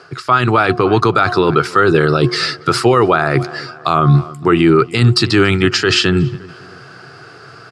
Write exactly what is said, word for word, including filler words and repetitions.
Like find WAG, but we'll go back a little bit further. Like before WAG, um, were you into doing nutrition